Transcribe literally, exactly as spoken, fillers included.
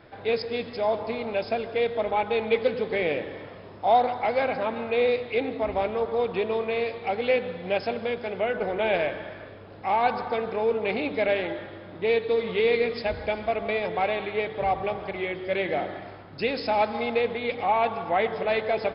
इसकी चौथी नस्ल के परवाने निकल चुके हैं और अगर हमने इन परवानों को जिन्होंने अगले नस्ल में कन्वर्ट होना है आज कंट्रोल नहीं करेंगे तो ये सितंबर में हमारे लिए प्रॉब्लम क्रिएट करेगा। जिस आदमी ने भी आज व्हाइट फ्लाई का